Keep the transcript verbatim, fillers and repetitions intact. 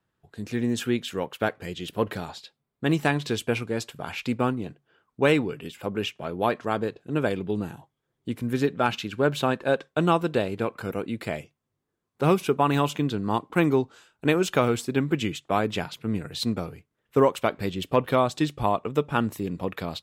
Concluding this week's Rock's Backpages podcast. Many thanks to special guest Vashti Bunyan. Wayward is published by White Rabbit and available now. You can visit Vashti's website at another day dot co dot uk. The hosts were Barney Hoskins and Mark Pringle, and it was co-hosted and produced by Jasper Murison Bowie. The Rock's Backpages podcast is part of the Pantheon podcast